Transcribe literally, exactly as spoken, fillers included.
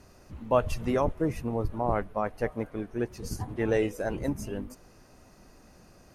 But the operation was marred by technical glitches, delays and incidents.